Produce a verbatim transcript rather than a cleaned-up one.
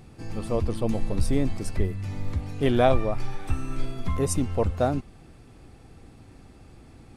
Nosotros somos conscientes que el agua es importante.